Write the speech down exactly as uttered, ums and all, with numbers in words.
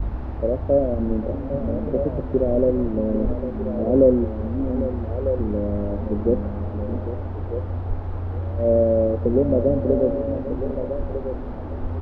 صراحة يعني بشوف كتير على ال على ال على ال بالذات آه، كلهم مجال